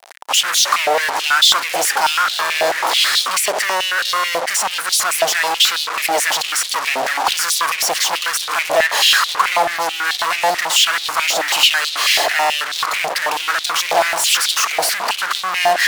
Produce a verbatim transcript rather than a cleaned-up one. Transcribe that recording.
książkę dla środowiska. Niestety te same wyzwania zdarzają się pewnie zawsze za to będą. Kryzys zdrowia psychicznego jest naprawdę ogromnym elementem szalenie ważnym dzisiaj dla kultury, ale także dla wszystkich osób.